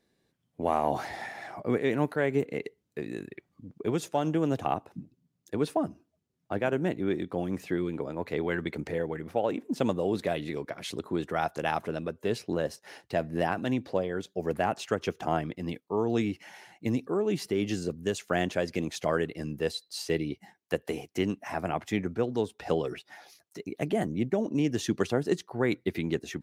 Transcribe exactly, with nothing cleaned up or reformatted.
Wow. You know, Craig, it, it, it was fun doing the top. It was fun. I got to admit, you going through and going, okay, where do we compare? Where do we fall? Even some of those guys, you go, gosh, look who was drafted after them. But this list, to have that many players over that stretch of time in the early, in the early stages of this franchise getting started in this city, that they didn't have an opportunity to build those pillars. Again, you don't need the superstars. It's great if you can get the